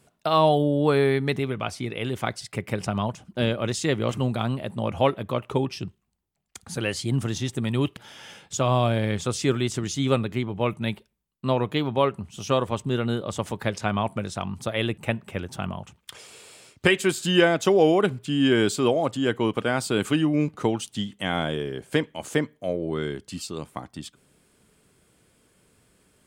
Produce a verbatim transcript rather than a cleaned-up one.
Og øh, med det vil jeg bare sige, at alle faktisk kan kalde timeout. Øh, og det ser vi også nogle gange, at når et hold er godt coachet, så lad os sige inden for det sidste minut, så, øh, så siger du lige til receiveren, der griber bolden, ikke? Når du griber bolden, så sørger du for at smide dig ned, og så får kaldt timeout med det samme. Så alle kan kalde timeout. Patriots, de er to og otte. De sidder over, de er gået på deres fri uge. Colts, de er fem og fem, og de sidder faktisk